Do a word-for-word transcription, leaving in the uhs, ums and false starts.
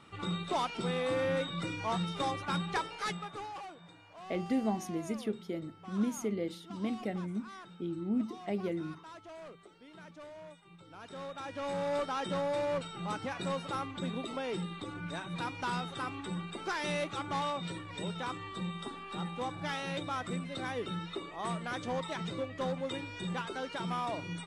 Elle devance les Éthiopiennes Messelech Melkamu et Wood Ayalu.